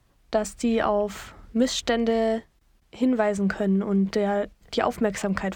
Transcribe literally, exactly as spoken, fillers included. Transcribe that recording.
dass die auf Missstände hinweisen können und der die Aufmerksamkeit